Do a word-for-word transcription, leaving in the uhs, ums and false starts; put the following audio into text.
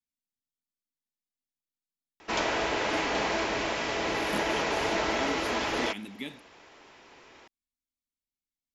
يعني بجد